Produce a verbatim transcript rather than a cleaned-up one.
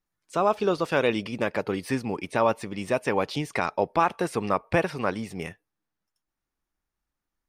Cała filozofia religijna katolicyzmu i cała cywilizacja łacińska oparte są na personalizmie